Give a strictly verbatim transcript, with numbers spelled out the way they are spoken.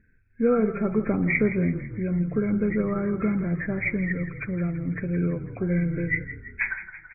Yoweri Kaguta Museveni ye mukulembeze wa Uganda akyasinze okutuula mu ntebe y'obukulembeze.